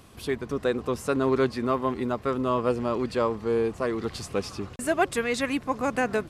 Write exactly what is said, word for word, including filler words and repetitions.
Przyjdę tutaj na tą scenę urodzinową i na pewno wezmę udział w całej uroczystości. Zobaczymy, jeżeli pogoda do,